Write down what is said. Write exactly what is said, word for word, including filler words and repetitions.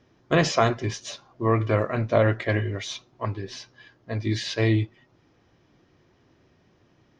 Many scientists work their entire careers on this, and you say